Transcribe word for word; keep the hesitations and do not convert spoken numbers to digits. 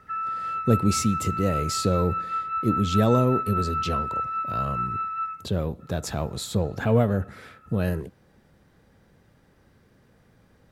like we see today. So it was yellow. It was a jungle. Um, so that's how it was sold. However, when